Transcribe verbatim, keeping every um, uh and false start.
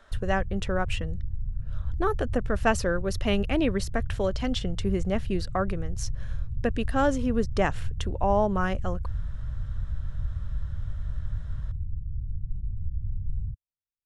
without interruption. Not that the professor was paying any respectful attention to his nephew's arguments, but because he was deaf to all my eloquence.